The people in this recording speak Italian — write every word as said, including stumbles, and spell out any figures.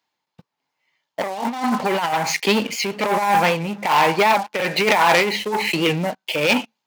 Roman Polanski si trovava in Italia per girare il suo film "Che?